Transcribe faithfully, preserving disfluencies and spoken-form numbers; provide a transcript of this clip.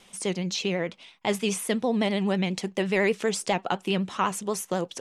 and cheered as these simple men and women took the very first step up the impossible slopes